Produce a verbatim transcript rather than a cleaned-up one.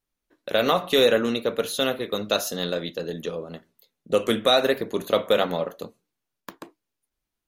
Ranocchio era l'unica persona che contasse nella vita del giovane, dopo il padre che purtroppo era morto.